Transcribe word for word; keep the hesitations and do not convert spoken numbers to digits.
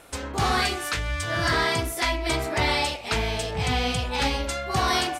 Point, the line segment ray, A, A, A. Point,